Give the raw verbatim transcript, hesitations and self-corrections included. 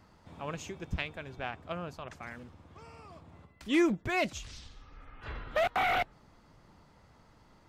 I want to shoot the tank on his back. Oh no, it's not a fireman. You bitch!